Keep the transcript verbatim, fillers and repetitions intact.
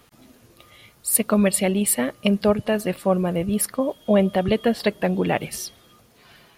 Se comercializa en tortas de forma de disco o en tabletas rectangulares.